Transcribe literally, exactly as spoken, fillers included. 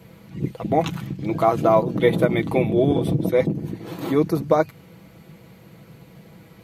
tá bom? No caso da crestamento com moço, certo? E outros bactérias